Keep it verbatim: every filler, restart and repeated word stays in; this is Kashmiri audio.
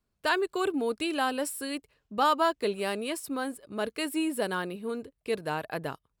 تٔمۍ کوٚر موتی لالَس سۭتۍ بابا کلیانی یَس منٛز مرکزی زنانہِ ہُنٛد کِردار ادا۔